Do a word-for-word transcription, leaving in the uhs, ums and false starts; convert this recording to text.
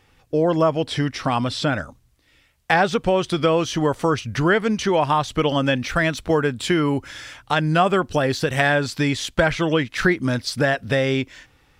or level two trauma center, as opposed to those who are first driven to a hospital and then transported to another place that has the specialty treatments that they